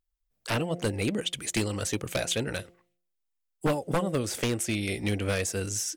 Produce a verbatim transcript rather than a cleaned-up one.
I don't want the neighbors to be stealing my super fast internet. Well, one of those fancy new devices